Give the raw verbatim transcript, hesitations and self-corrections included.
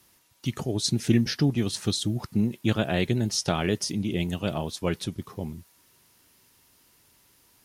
Die großen Filmstudios versuchten, ihre eigenen Starlets in die engere Auswahl zu bekommen.